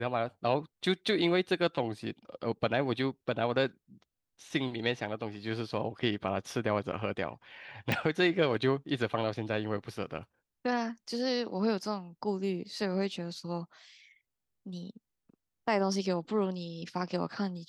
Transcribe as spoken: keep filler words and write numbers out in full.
知道吗？然后就就因为这个东西，呃，本来我就本来我的心里面想的东西就是说我可以把它吃掉或者喝掉，然后这一个我就一直放到现在，因为不舍得。对啊，就是我会有这种顾虑，所以我会觉得说，你带东西给我，不如你发给我看，你